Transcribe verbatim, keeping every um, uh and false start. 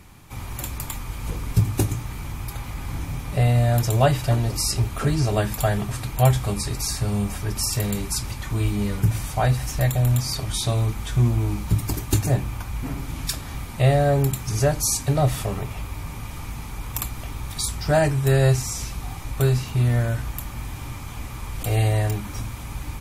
And the lifetime, let's increase the lifetime of the particles itself. Let's say it's between five seconds or so to ten, and that's enough for me. Just drag this, put it here, and